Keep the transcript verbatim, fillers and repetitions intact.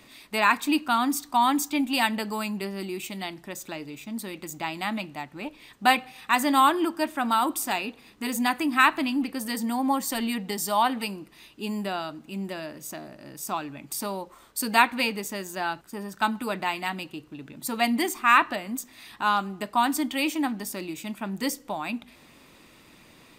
They're actually const constantly undergoing dissolution and crystallization, so it is dynamic that way. But as an onlooker from outside, there is nothing happening because there's no more solute dissolving in the in the uh, solvent. So so that way this has, uh, this has come to a dynamic equilibrium. So when this happens, um, the concentration of the solution from this point